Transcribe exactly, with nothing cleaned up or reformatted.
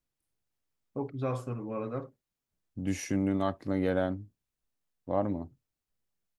Çok güzel soru bu arada. Düşündüğün aklına gelen var mı?